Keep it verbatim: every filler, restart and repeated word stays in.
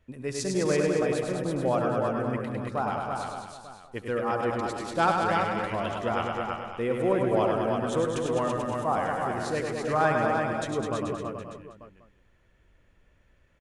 They simulate by sprinkling water or mimicking clouds. If their object is to stop rain and cause drought, they avoid water and resort to warmth and fire for the sake of drying lightning too abundant.